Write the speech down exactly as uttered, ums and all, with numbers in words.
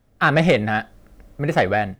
อ่าไม่เห็นฮะไม่ได้ใส่แว่น